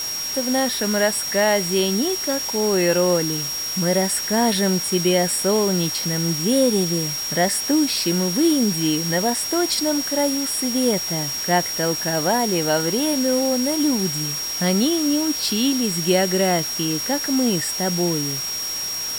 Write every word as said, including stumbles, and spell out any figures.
В нашем рассказе никакой роли. Мы расскажем тебе о солнечном дереве, растущем в Индии на восточном краю света, как толковали во время оно люди. Они не учились географии, как мы с тобою.